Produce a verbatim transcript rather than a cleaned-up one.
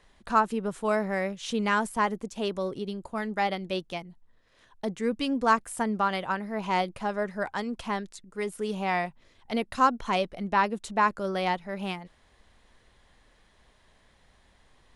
coffee before her, she now sat at the table eating cornbread and bacon. A drooping black sunbonnet on her head covered her unkempt, grizzly hair, and a cob pipe and bag of tobacco lay at her hand.